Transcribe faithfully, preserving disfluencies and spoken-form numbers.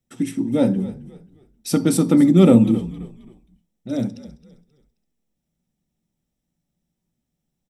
Fico tipo, velho, essa pessoa tá me ignorando. É.